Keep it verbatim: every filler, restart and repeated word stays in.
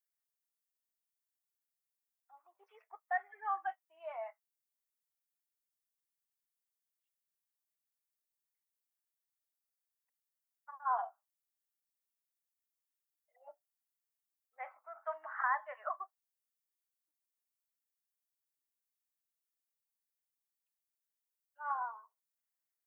Mummy की चीज कुत्ता जैसे हो सकती है? हाँ। वैसे तो तुम हार गए हो। हाँ।